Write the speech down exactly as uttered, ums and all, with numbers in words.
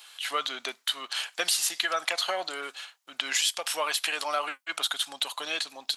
Tu vois, de, d'être, même si c'est que vingt-quatre heures, de, de juste pas pouvoir respirer dans la rue parce que tout le monde te reconnaît, tout le monde te